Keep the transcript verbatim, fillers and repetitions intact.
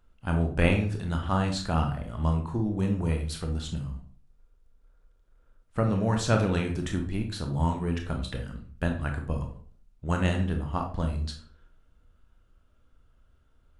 I will bathe in the high sky among cool wind waves from the snow. From the more southerly of the two peaks, a long ridge comes down, bent like a bow, one end in the hot plains,